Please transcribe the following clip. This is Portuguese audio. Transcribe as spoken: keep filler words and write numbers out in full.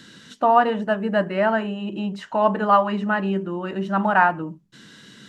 histórias da vida dela e, e descobre lá o ex-marido, o ex-namorado.